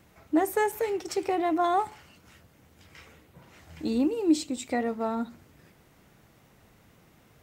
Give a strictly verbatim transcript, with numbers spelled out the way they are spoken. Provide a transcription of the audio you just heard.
Nasılsın küçük araba? İyi miymiş küçük araba?